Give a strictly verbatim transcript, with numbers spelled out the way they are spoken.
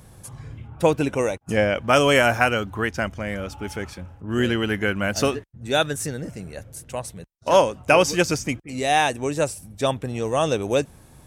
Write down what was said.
Totally correct. Yeah. By the way, I had a great time playing uh, Split Fiction. Really, really good, man. So you haven't seen anything yet. Trust me. Oh, that was just a sneak peek. Yeah, we're just jumping you around a little bit. Well,